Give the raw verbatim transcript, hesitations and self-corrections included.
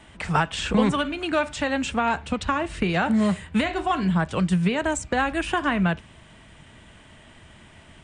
Quatsch. Hm. Unsere Minigolf-Challenge war total fair. Hm. Wer gewonnen hat und wer das Bergische Heimat